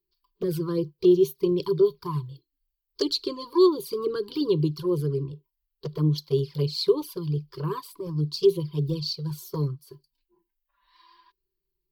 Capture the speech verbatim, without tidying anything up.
называют перистыми облаками. Тучкины волосы не могли не быть розовыми, потому что их расчесывали красные лучи заходящего солнца.